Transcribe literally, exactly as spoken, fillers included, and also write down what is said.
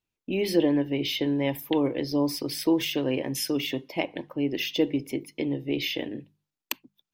User innovation, therefore, is also socially and socio-technically distributed innovation.